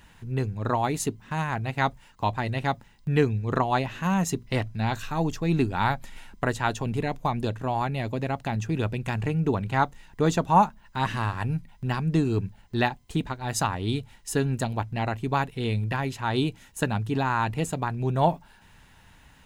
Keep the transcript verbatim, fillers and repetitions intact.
หนึ่งร้อยสิบห้านะครับขออภัยนะครับหนึ่งร้อยห้าสิบเอ็ดนะเข้าช่วยเหลือประชาชนที่รับความเดือดร้อนเนี่ยก็ได้รับการช่วยเหลือเป็นการเร่งด่วนครับโดยเฉพาะอาหารน้ำดื่มและที่พักอาศัยซึ่งจังหวัดนราธิวาสเองได้ใช้สนามกีฬาเทศบาลมูโนะ